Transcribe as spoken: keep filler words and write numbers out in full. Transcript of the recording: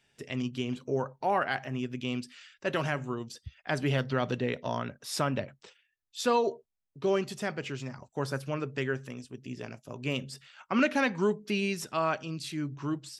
to any games or are at any of the games that don't have roofs as we head throughout the day on Sunday. So going to temperatures now, of course, that's one of the bigger things with these N F L games. I'm going to kind of group these uh, into groups